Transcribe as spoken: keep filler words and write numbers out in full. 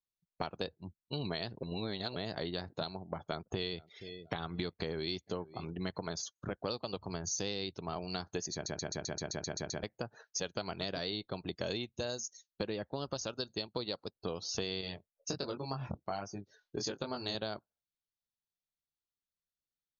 parte, un un mes, como un un mes, ahí ya estamos bastante cambio que he visto. Cuando yo me comenz- recuerdo cuando comencé y tomaba unas decisiones cierta, cierta manera ahí complicaditas, pero ya con el pasar del tiempo ya pues todo se, se te vuelve más fácil. De cierta manera,